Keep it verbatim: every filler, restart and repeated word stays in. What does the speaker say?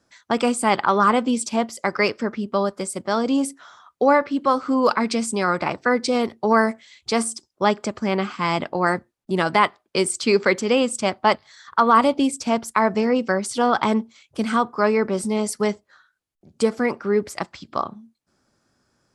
Like I said, a lot of these tips are great for people with disabilities or people who are just neurodivergent or just like to plan ahead, or, you know, that is true for today's tip. But a lot of these tips are very versatile and can help grow your business with different groups of people.